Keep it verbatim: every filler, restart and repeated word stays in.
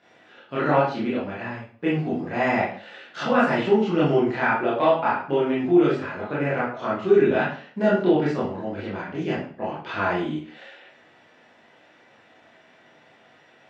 รอดชีวิตออกมาได้เป็นกลุ่มแรกเขาอาศัยช่วงชุลมุนครับแล้วก็ปะปนเป็นผู้โดยสารแล้วก็ได้รับความช่วยเหลือนำตัวไปส่งโรงพยาบาลได้อย่างปลอดภัย